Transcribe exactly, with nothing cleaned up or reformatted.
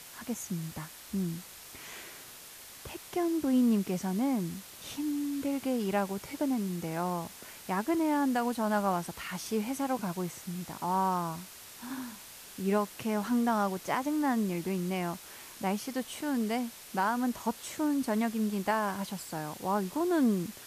하겠습니다. 음. 택견 부인님께서는 힘들게 일하고 퇴근했는데요. 야근해야 한다고 전화가 와서 다시 회사로 가고 있습니다. 아, 이렇게 황당하고 짜증나는 일도 있네요. 날씨도 추운데 마음은 더 추운 저녁입니다 하셨어요. 와, 이거는